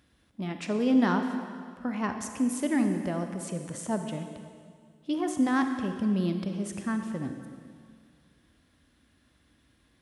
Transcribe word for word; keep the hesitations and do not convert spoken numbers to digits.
Naturally enough, perhaps considering the delicacy of the subject, he has not taken me into his confidence.